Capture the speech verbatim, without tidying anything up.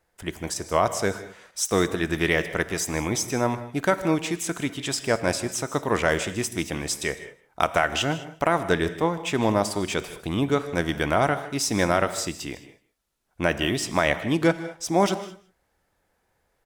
В конфликтных ситуациях стоит ли доверять прописным истинам и как научиться критически относиться к окружающей действительности, а также, правда ли то, чему нас учат в книгах, на вебинарах и семинарах в сети. Надеюсь, моя книга сможет